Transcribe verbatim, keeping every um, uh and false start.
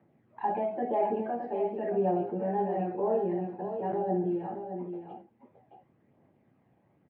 Aquesta tècnica es feia servir a la Corona d'Aragó i en especial a Gandia.